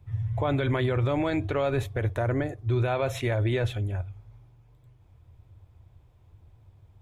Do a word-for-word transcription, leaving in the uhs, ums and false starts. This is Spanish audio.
Cuando el mayordomo entró a despertarme, dudaba si había soñado.